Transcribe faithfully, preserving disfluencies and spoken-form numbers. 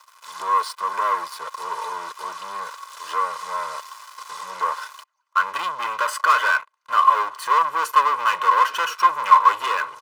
доставляються одні вже на нулях. Андрій Бінда скаже, на аукціон виставив найдорожче, що в нього є.